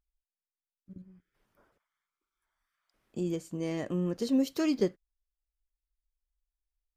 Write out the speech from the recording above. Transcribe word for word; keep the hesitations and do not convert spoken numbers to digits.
うん、いいですね。うん、私も一人で